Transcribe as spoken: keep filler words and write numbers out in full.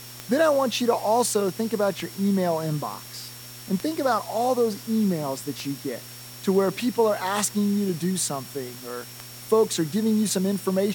Then I want you to also think about your email inbox and think about all those emails that you get to where people are asking you to do something or folks are giving you some information